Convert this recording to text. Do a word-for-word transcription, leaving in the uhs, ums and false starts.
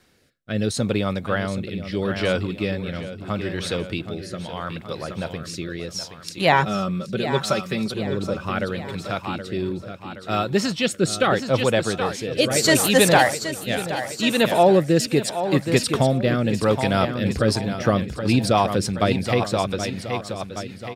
I know somebody on the ground in Georgia who, again, you know, hundred or so people, some armed, but like nothing serious. Yeah. Um, but it looks like things were a little bit hotter in Kentucky too. Uh, this is just the start of whatever this is. It's just the start. Even if all of this gets it gets calmed down and broken up, and President Trump leaves office and Biden takes office.